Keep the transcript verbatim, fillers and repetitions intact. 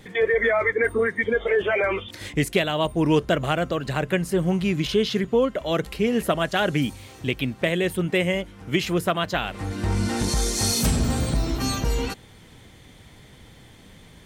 इतने टूरिस्ट इतने परेशान हैं हम। इसके अलावा पूर्वोत्तर भारत और झारखंड से होंगी विशेष रिपोर्ट और खेल समाचार भी, लेकिन पहले सुनते हैं विश्व समाचार।